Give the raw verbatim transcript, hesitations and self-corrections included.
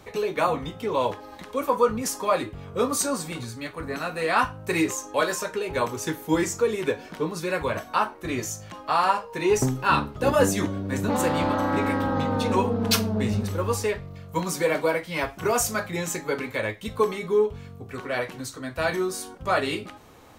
Que legal, Nick Lol. Por favor, me escolhe. Amo seus vídeos. Minha coordenada é A três. Olha só que legal, você foi escolhida. Vamos ver agora. A três. A três. Ah, tá vazio. Mas não desanima. Clica aqui comigo de novo. Beijinhos pra você. Vamos ver agora quem é a próxima criança que vai brincar aqui comigo. Vou procurar aqui nos comentários. Parei.